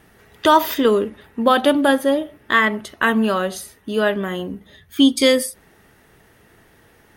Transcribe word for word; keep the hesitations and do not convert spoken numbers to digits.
Top Floor, Bottom Buzzer and I'm Yours, You Are Mine features